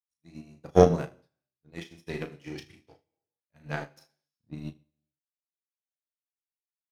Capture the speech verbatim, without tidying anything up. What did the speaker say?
the, the homeland, the nation state of the Jewish people, and that the